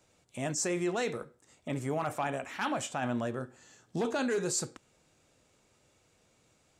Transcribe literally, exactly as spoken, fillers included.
and save you labor. And if you want to find out how much time and labor, look under the support